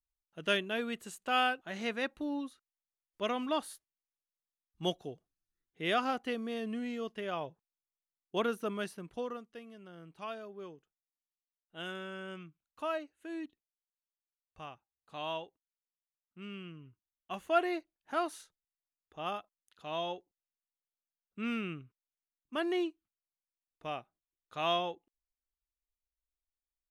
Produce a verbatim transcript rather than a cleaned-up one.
I don't know where to start. I have apples, but I'm lost. Moko. He aha te mea nui o te ao. What is the most important thing in the entire world? Um, kai, food. Pa, kao. Hmm, a whare, house. Pa, kao. Hmm, money. Pa, kao.